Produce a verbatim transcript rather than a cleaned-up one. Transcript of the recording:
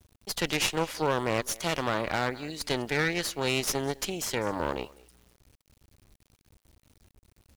These traditional floor mats, tatami, are used in various ways in the tea ceremony.